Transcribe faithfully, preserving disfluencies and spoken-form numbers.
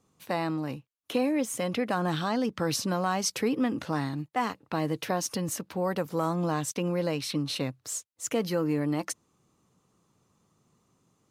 Family. Care is centered on a highly personalized treatment plan backed by the trust and support of long-lasting relationships. Schedule your next